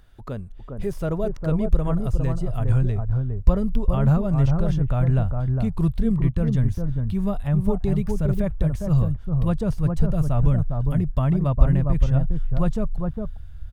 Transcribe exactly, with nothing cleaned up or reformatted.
हे सर्वात कमी प्रमाण असल्याचे आढळले, परंतु आढावा निष्कर्ष काढला की कृत्रिम डिटर्जंट्स किंवा अँफोटेरिक सर्फॅक्टंट्ससह त्वचा स्वच्छता साबण आणि पाणी वापरण्यापेक्षा त्वचा